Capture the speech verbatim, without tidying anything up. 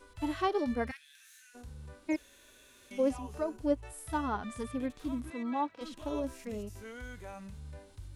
At Heidelberg, voice broke with sobs as he repeated some mawkish poetry.